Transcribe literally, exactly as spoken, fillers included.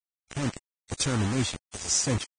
Determination is essential.